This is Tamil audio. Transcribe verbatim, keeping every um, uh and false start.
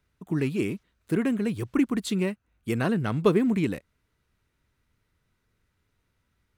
குள்ளேயே திருடங்கள எப்படி பிடிச்சீங்க? என்னால நம்பவே முடியல!